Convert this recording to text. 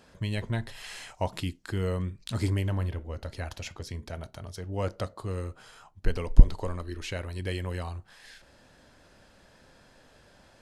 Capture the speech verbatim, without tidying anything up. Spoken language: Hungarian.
ményeknek, akik, akik még nem annyira voltak jártasak az interneten. Azért voltak például pont a koronavírus járvány idején olyan